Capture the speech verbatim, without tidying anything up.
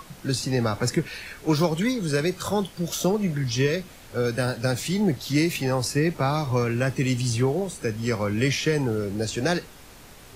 le cinéma? Parce que aujourd'hui, vous avez trente pour cent du budget euh, d'un film qui est financé par euh, la télévision, c'est-à-dire les chaînes nationales